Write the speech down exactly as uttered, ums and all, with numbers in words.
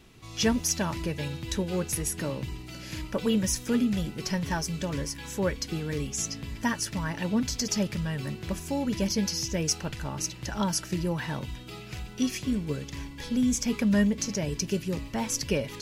jumpstart giving towards this goal. But we must fully meet the ten thousand dollars for it to be released. That's why I wanted to take a moment before we get into today's podcast to ask for your help. If you would, please take a moment today to give your best gift